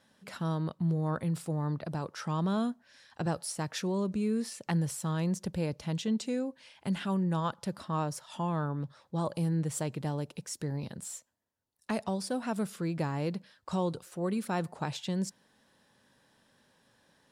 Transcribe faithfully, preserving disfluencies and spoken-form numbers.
become more informed about trauma, about sexual abuse and the signs to pay attention to, and how not to cause harm while in the psychedelic experience. I also have a free guide called forty-five Questions